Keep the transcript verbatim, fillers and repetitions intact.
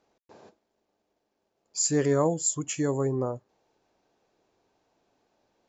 сериал сучья война